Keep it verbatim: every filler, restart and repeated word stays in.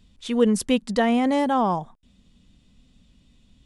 She wouldn't speak to Diana at all.